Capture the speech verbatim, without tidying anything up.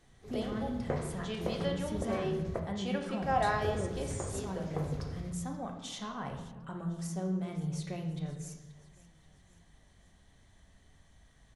Tempo de vida de um rei, Tiro ficará esquecida. And somewhat shy among so many strangers.